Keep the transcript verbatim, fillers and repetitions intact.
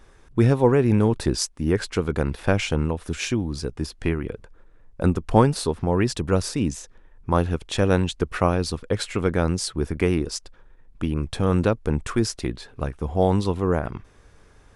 We have already noticed the extravagant fashion of the shoes at this period, and the points of Maurice de Bracy's might have challenged the prize of extravagance with the gayest, being turned up and twisted like the horns of a ram.